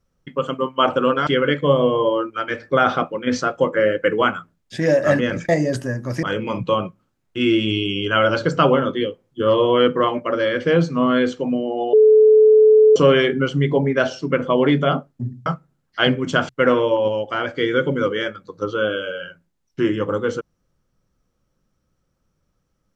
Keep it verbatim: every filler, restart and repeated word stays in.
Y por ejemplo, en Barcelona, fiebre con la mezcla japonesa co- eh, peruana Sí, el también. buffet este, cocina. Hay un montón. Y la verdad es que está bueno, tío. Yo he probado un par de veces, no es como, soy, no es mi comida súper favorita. Hay muchas, pero cada vez que he ido he comido bien. Entonces, eh, sí, yo creo que es